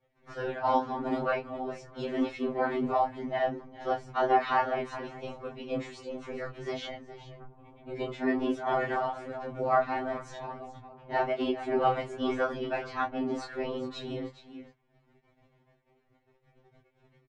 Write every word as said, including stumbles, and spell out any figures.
include all common away goals, even if you weren't involved in them, plus other highlights we think would be interesting for your position. You can turn these on and off with the War Highlights toggle. Navigate through moments easily by tapping the screen to use.